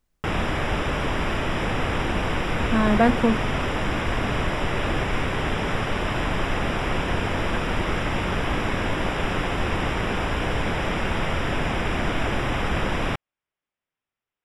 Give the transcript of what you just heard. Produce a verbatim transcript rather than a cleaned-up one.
Ha, ben kork